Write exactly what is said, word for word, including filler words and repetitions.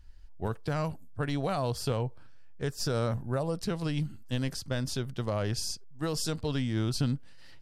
worked out pretty well. So it's a relatively inexpensive device, real simple to use. And